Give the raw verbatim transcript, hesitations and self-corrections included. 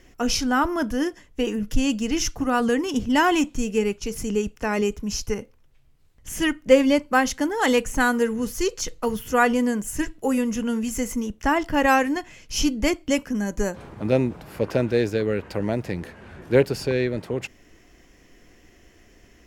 aşılanmadığı ve ülkeye giriş kurallarını ihlal ettiği gerekçesiyle iptal etmişti. Sırp Devlet Başkanı Aleksandar Vučić, Avustralya'nın Sırp oyuncunun vizesini iptal kararını şiddetle kınadı. And then for ten days they were tormenting. There to say even torture.